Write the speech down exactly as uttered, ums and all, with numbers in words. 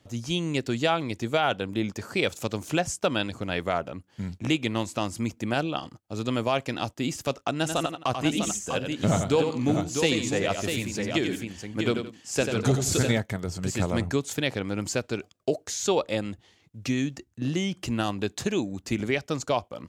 att yinget och yanget i världen blir lite skevt för att de flesta människorna i världen mm. ligger någonstans mitt emellan. Alltså de är varken ateister, för att nästan, nästan ateister, ateister de motsäger sig att det finns en gud. Men de sätter gudsförnekande som vi kallar det. Men gudsförnekande, men de sätter också en gudliknande tro till vetenskapen.